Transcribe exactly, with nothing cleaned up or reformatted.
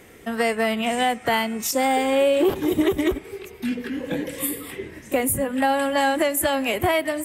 Về về nghĩa là tàn cháy. Càng sớm đâu lâu thêm sâu nghĩ thấy tâm